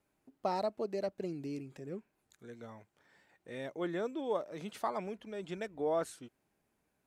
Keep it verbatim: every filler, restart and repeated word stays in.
para poder aprender, entendeu? Legal. É, olhando, a gente fala muito, né, de negócio.